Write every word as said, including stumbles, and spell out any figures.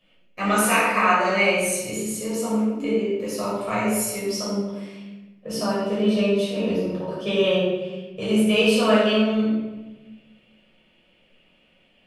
É uma sacada, né? Esse- Esses filmes são muito inte- o pessoal que faz esses filmes são pessoal inteligente mesmo, porque eles deixam ali um.